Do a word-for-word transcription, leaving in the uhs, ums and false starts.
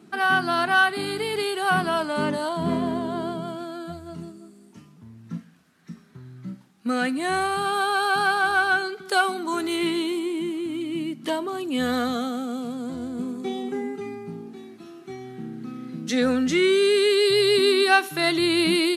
Manhã tão bonita, manhã de um dia feliz,